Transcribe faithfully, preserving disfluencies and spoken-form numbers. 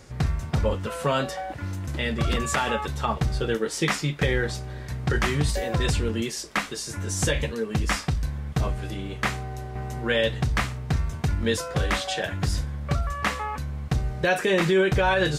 about the front and the inside of the tongue. So there were sixty pairs produced in this release. This is the second release of the red misplaced checks. That's gonna do it, guys. I just